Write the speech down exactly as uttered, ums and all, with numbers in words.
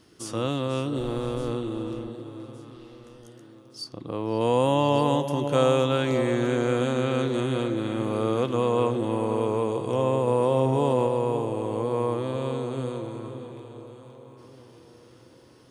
صلواتك عليه وعلى